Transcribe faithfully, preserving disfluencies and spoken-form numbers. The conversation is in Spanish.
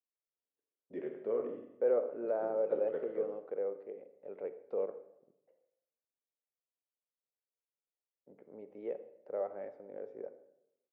director y Pero la después está el verdad es que yo no rector. creo que el rector, mi tía, trabaja en esa universidad.